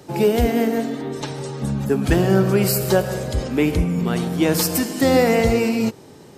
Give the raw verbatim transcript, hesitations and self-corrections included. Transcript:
Forget the memories that made my yesterday.